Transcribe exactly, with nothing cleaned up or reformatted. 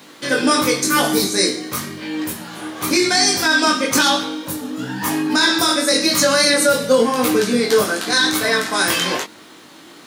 The monkey talk, he said. He made my monkey talk. My monkey said, get your ass up, go home, but you ain't doing a goddamn thing.